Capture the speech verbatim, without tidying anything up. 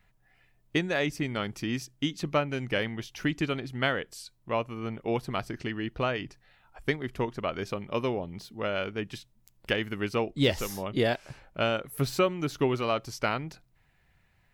In the eighteen nineties, each abandoned game was treated on its merits rather than automatically replayed. I think we've talked about this on other ones where they just gave the result yes, to someone. Yeah. Uh, for some, the score was allowed to stand.